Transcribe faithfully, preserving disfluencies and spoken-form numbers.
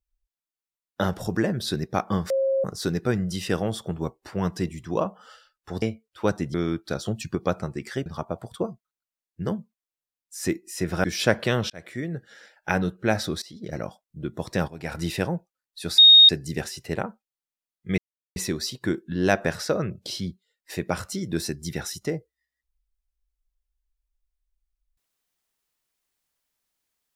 Un problème, ce n'est pas un f... ce n'est pas une différence qu'on doit pointer du doigt pour dire hey, toi t'es de toute façon tu peux pas t'intégrer, ce ne sera pas pour toi. Non. C'est, c'est vrai que chacun, chacune a notre place aussi, alors de porter un regard différent sur cette diversité-là, mais c'est aussi que la personne qui fait partie de cette diversité